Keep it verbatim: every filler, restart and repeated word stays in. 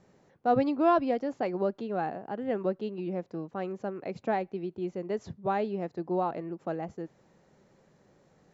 but when you grow up you are just like working what other than working you have to find some extra activities and that's why you have to go out and look for lessons